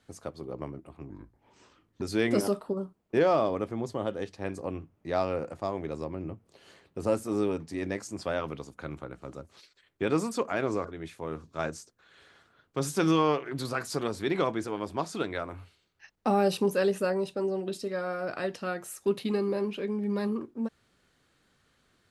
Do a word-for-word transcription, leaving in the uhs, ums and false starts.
Es gab sogar mal mitmachen. Deswegen, Das ist doch cool. ja, aber dafür muss man halt echt hands-on Jahre Erfahrung wieder sammeln, ne? Das heißt also, die nächsten zwei Jahre wird das auf keinen Fall der Fall sein. Ja, das ist so eine Sache, die mich voll reizt. Was ist denn so, du sagst zwar, du hast weniger Hobbys, aber was machst du denn gerne? Aber ich muss ehrlich sagen, ich bin so ein richtiger Alltagsroutinenmensch. Irgendwie mein,